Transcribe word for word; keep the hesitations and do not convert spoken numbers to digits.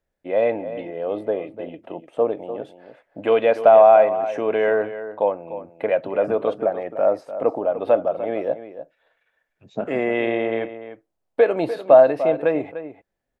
en videos de, de YouTube sobre niños. Yo ya estaba en un shooter con criaturas de otros planetas procurando salvar mi vida. Eh, pero mis padres siempre dijeron,